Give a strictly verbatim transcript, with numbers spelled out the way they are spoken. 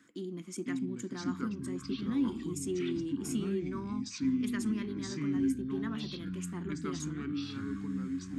y necesitas y mucho necesitas trabajo y mucha mucho disciplina y, trabajo y y si, mucha y si disciplina y, no y si estás muy alineado con la disciplina vas a tener no que estarlo estás quieras o muy no. alineado con la disciplina